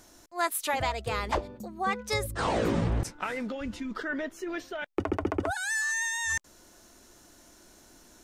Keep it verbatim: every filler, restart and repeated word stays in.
Let's try that again. What does... I am going to commit suicide.